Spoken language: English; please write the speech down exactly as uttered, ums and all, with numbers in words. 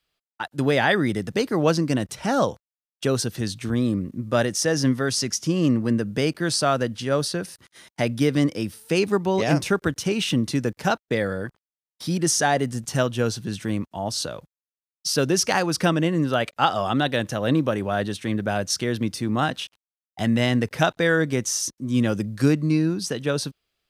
the way I read it, the baker wasn't going to tell Joseph his dream. But it says in verse sixteen, when the baker saw that Joseph had given a favorable yeah. interpretation to the cupbearer, he decided to tell Joseph his dream also. So this guy was coming in and he's like, uh-oh, I'm not going to tell anybody what I just dreamed about. It scares me too much. And then the cupbearer gets, you know, the good news that Joseph